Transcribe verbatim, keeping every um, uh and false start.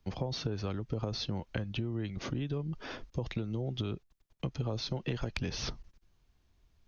française à l'opération Enduring Freedom porte le nom de opération Héraclès.